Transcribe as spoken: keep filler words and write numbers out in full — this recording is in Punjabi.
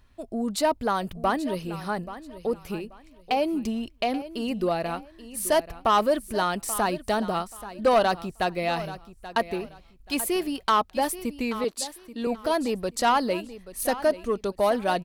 ਊਰਜਾ ਪਲਾਂਟ ਬਣ ਰਹੇ ਹਨ, ਉੱਥੇ ਐੱਨ ਡੀ ਐੱਮ ਏ ਦੁਆਰਾ ਸੱਤ ਪਾਵਰ ਪਲਾਂਟ ਸਾਈਟਾਂ ਦਾ ਦੌਰਾ ਕੀਤਾ ਗਿਆ ਹੈ ਅਤੇ ਕਿਸੇ ਵੀ ਆਪਦਾ ਸਥਿਤੀ ਵਿੱਚ ਲੋਕਾਂ ਦੇ ਬਚਾਅ ਲਈ ਸਖ਼ਤ ਪ੍ਰੋਟੋਕਾਲ ਰਾਜੀ